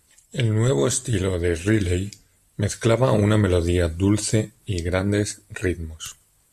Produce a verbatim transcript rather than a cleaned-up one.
El nuevo estilo de Riley mezclaba una melodía dulce y grandes ritmos.